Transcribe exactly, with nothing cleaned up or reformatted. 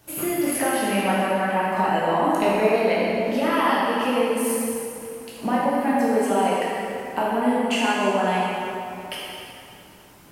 This discussion me and my boyfriend have quite a lot. Oh, really? Yeah, because my boyfriend's always like, I want to travel when I